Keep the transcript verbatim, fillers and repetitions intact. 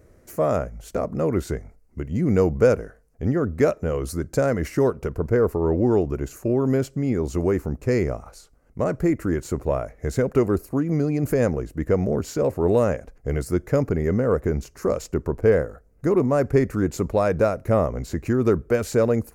Fine, stop noticing, but you know better. And your gut knows that time is short to prepare for a world that is four missed meals away from chaos. My Patriot Supply has helped over three million families become more self-reliant and is the company Americans trust to prepare. Go to my patriot supply dot com and secure their best-selling